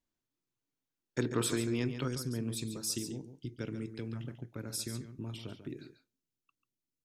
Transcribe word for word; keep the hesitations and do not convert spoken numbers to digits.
El procedimiento es menos invasivo y permite una recuperación más rápida.